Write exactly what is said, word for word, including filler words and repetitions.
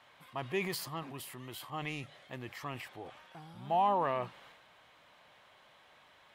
My biggest hunt was for Miss Honey and the Trench Bull. Oh. Mara